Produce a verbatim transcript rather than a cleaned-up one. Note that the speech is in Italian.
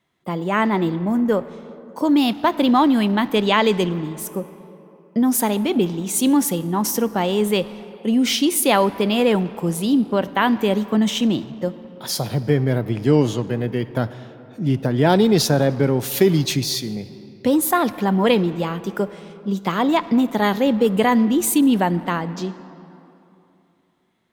Italiana nel mondo come patrimonio immateriale dell'UNESCO. Non sarebbe bellissimo se il nostro paese riuscisse a ottenere un così importante riconoscimento? Sarebbe meraviglioso, Benedetta. Gli italiani ne sarebbero felicissimi. Pensa al clamore mediatico. L'Italia ne trarrebbe grandissimi vantaggi.